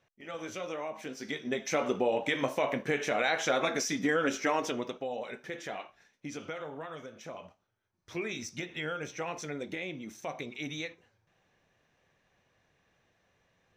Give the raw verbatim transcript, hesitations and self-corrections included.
You know, there's other options to get Nick Chubb the ball. Give him a fucking pitch out. Actually, I'd like to see D'Ernest Johnson with the ball and a pitch out. He's a better runner than Chubb. Please, get D'Ernest Johnson in the game, you fucking idiot.